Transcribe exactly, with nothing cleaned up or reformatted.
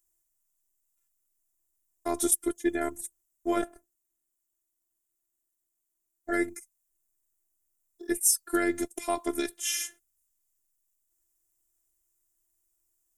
I'll just put you down. What? Greg. It's Greg Popovich.